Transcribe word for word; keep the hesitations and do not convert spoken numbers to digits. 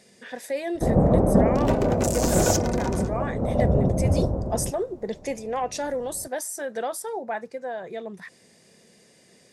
حرفيًا في كلية زراعة لمّا جينا عن زراعة إن إحنا بنبتدي أصلًا، بنبتدي نقعد شهر ونُص بس دراسة وبعد كده يالّا امتحانات.